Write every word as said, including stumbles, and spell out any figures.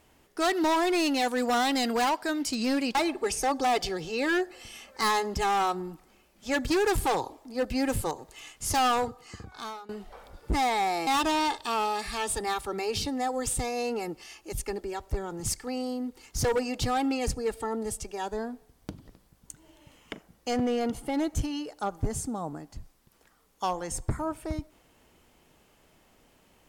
Good morning, everyone, and welcome to Unity. We're so glad you're here, and um, you're beautiful. You're beautiful. So, um, Anna uh, has an affirmation that we're saying, and it's going to be up there on the screen. So will you join me as we affirm this together? In the infinity of this moment, all is perfect.